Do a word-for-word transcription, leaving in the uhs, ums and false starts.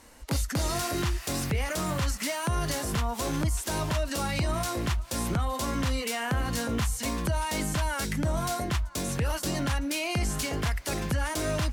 Склон с первого взгляда, снова мы с тобой вдвоем, снова мы рядом, цвета и за окном, звезды на месте, как тогда новый